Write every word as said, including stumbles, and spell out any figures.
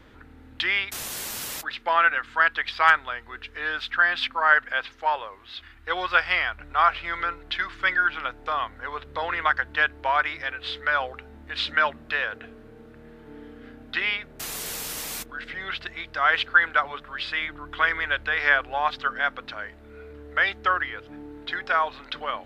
D responded in frantic sign language. It is transcribed as follows. It was a hand, not human, two fingers and a thumb. It was bony like a dead body and it smelled, it smelled dead. D refused to eat the ice cream that was received, claiming that they had lost their appetite. May thirtieth, two thousand twelve.